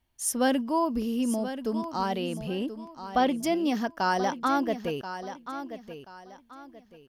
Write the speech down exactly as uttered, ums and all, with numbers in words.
ಸ್ವರ್ಗೋಭಿಃ ಮೋಕ್ತುಮ್ ಆರೇಭೇ ಪರ್ಜನ್ಯಃ ಕಾಲ ಆಗತೇ।